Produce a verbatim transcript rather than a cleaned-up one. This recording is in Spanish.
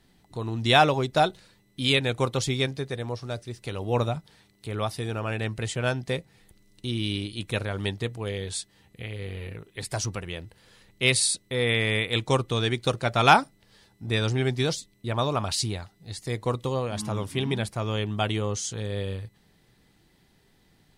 con un diálogo y tal, y en el corto siguiente tenemos una actriz que lo borda, que lo hace de una manera impresionante y, y que realmente pues eh, está súper bien. Es eh, el corto de Víctor Català de dos mil veintidós llamado La Masía. Este corto ha estado en filming, ha estado en varios... Eh,